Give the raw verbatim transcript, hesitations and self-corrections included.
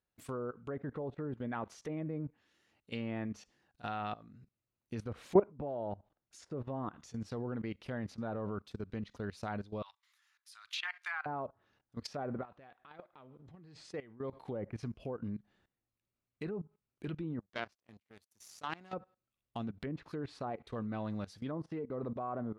for Breaker Culture has been outstanding, and um, is the football savant. And so we're going to be carrying some of that over to the Bench Clear side as well. So check that out. I'm excited about that. I, I wanted to say real quick, it's important. It'll it'll be in your best interest to sign up on the Bench Clear site to our mailing list. If you don't see it, go to the bottom.